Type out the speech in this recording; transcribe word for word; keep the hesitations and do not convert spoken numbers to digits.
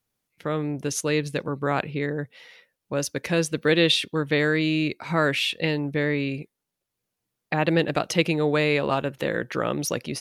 from the slaves that were brought here was because the British were very harsh and very adamant about taking away a lot of their drums, like you